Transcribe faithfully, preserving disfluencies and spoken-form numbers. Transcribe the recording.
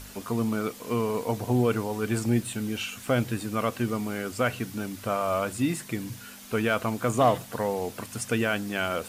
коли ми е, обговорювали різницю між фентезі-наративами західним та азійським, то я там казав про протистояння